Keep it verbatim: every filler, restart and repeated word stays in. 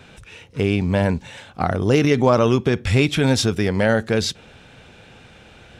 Amen. Our Lady of Guadalupe, patroness of the Americas,